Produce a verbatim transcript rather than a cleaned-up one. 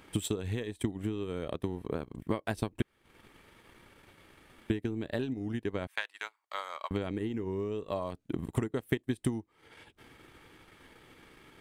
du sidder her i studiet, øh, og du øh, altså blikket med alle mulige, det vil være fat i dig, øh, og vil være med i noget, og kunne det ikke være fedt, hvis du